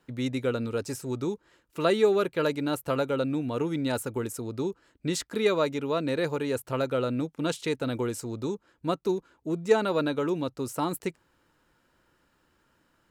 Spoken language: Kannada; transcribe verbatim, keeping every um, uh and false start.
ಬೀದಿಗಳನ್ನು ರಚಿಸುವುದು, ಫ್ಲೈಓವರ್ ಕೆಳಗಿನ ಸ್ಥಳಗಳನ್ನು ಮರುವಿನ್ಯಾಸಗೊಳಿಸುವುದು, ನಿಷ್ಕ್ರಿಯವಾಗಿರುವ ನೆರೆಹೊರೆಯ ಸ್ಥಳಗಳನ್ನು ಪುನಶ್ಚೇತನಗೊಳಿಸುವುದು ಮತ್ತು ಉದ್ಯಾನವನಗಳು ಮತ್ತು ಸಾಂಸ್ಥಿಕ